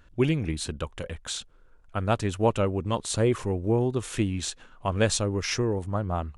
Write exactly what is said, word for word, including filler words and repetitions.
"Willingly," said Doctor X, "and that is what I would not say for a world of fees, unless I were sure of my man."